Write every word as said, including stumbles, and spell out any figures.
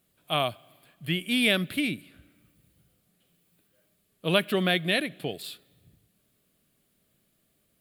Uh, the E M P, electromagnetic pulse.